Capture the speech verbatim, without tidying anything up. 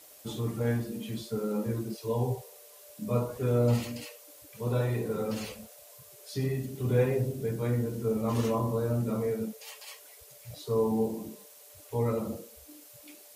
surface, which is a little bit slow. But uh, what I uh, see today, they play with the number one player, Damir. So for a